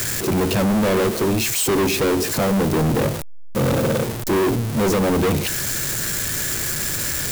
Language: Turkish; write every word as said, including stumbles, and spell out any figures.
Kendimle alakalı hiçbir soru işareti kalmadığında bu ne zamana denk